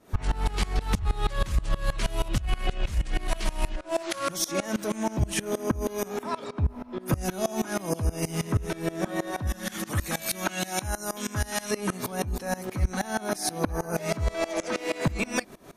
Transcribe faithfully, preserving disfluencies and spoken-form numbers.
Lo siento mucho, pero me voy, porque a tu lado me di cuenta que nada soy.